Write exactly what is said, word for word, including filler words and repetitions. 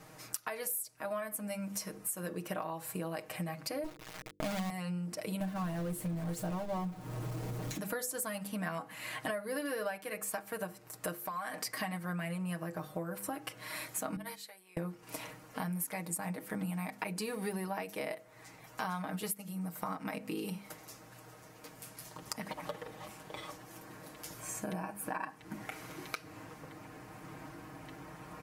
I just, I wanted something to so that we could all feel like connected. And you know how I always say never settle? Well, the first design came out, and I really, really like it, except for the the font kind of reminded me of like a horror flick. So I'm going to show you. Um, this guy designed it for me, and I, I do really like it. Um, I'm just thinking the font might be... Okay. So that's that.